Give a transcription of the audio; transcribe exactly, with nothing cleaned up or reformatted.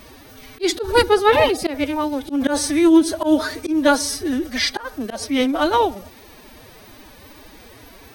Ist doch, вы позволяли себя перемолоть? Und dass wir uns auch in das gestatten, dass wir ihm erlauben.